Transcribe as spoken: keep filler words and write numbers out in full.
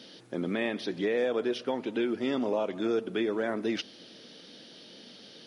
And the man said, yeah, but it's going to do him a lot of good to be around these